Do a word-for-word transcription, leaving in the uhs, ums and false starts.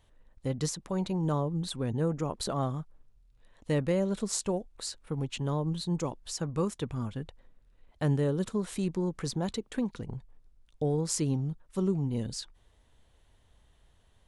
their disappointing knobs where no drops are, their bare little stalks from which knobs and drops have both departed, and their little feeble prismatic twinkling, all seem Volumnias.